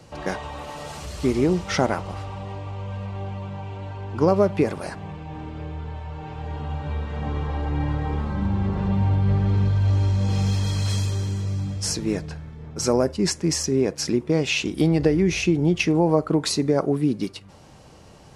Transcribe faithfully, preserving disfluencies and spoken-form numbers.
Кирилл Шарапов. Глава первая. Свет. Золотистый свет, слепящий и не дающий ничего вокруг себя увидеть.